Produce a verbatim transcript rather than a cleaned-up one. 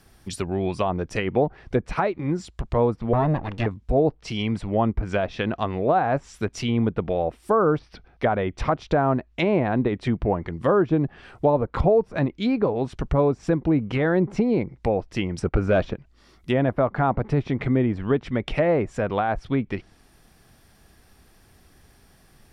the rules on the table. The Titans proposed one that would give both teams one possession unless the team with the ball first got a touchdown and a two-point conversion, while the Colts and Eagles proposed simply guaranteeing both teams a possession. The N F L Competition Committee's Rich McKay said last week that